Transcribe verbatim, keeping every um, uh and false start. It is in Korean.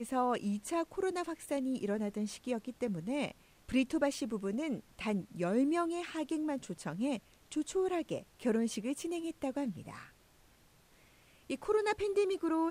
그래서 이 차 코로나 확산이 일어나던 시기였기 때문에 브리토바 씨 부부는 단 열 명의 하객만 초청해 조촐하게 결혼식을 진행했다고 합니다. 이 코로나 팬데믹으로